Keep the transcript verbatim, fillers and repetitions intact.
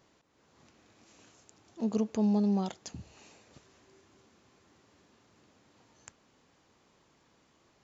группа monmart